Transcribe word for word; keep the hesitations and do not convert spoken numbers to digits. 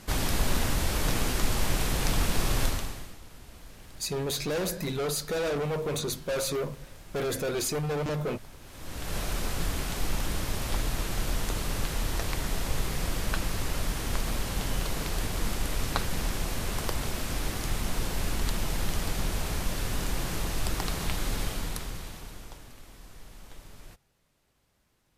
Sin mezclar estilos, cada uno con su espacio, pero estableciendo una continuidad.